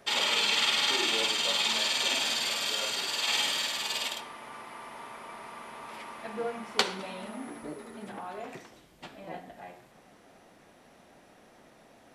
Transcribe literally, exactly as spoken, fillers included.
I'm going to Maine in August, and I